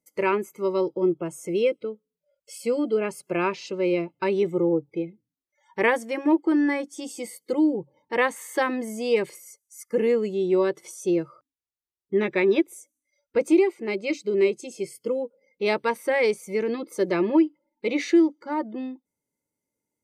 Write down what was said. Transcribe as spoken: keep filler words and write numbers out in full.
Странствовал он по свету, всюду расспрашивая о Европе. Разве мог он найти сестру, раз сам Зевс скрыл ее от всех? Наконец, потеряв надежду найти сестру и опасаясь вернуться домой, решил Кадм